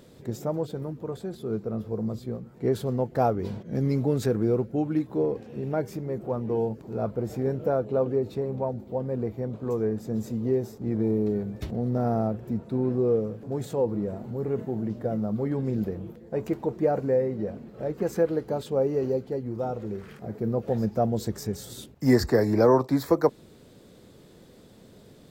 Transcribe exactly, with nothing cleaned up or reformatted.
Que estamos en un proceso de transformación, que eso no cabe en ningún servidor público, y máxime cuando la presidenta Claudia Sheinbaum pone el ejemplo de sencillez y de una actitud muy sobria, muy republicana, muy humilde. Hay que copiarle a ella, hay que hacerle caso a ella y hay que ayudarle a que no cometamos excesos. Y es que Aguilar Ortiz fue capaz